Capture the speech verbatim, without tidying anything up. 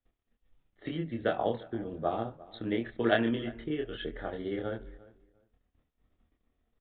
Ziel dieser Ausbildung war zunächst wohl eine militärische Karriere.